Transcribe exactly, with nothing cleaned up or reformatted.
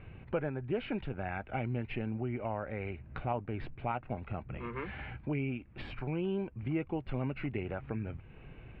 But in addition to that, I mentioned we are a cloud-based platform company. Mm-hmm. We stream vehicle telemetry data from the